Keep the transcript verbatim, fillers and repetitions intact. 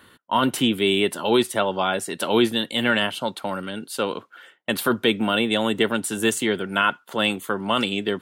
on T V. It's always televised. It's always an international tournament. So it's for big money. The only difference is this year they're not playing for money. They're